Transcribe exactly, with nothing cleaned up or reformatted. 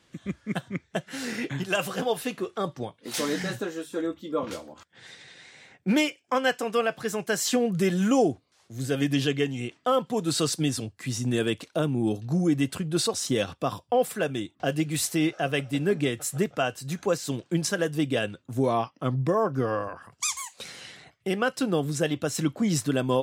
Il a vraiment fait que un point. Et sur les tests, je suis allé au Key Burger, moi. Mais en attendant la présentation des lots, vous avez déjà gagné un pot de sauce maison cuisinée avec amour, goût et des trucs de sorcière par Enflammé, à déguster avec des nuggets, des pâtes, du poisson, une salade végane, voire un burger. Et maintenant, vous allez passer le quiz de la mort